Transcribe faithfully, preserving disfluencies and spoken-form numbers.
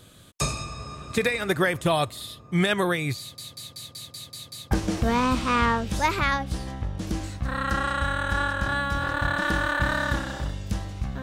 Today on the Grave Talks, memories. Warehouse. Warehouse.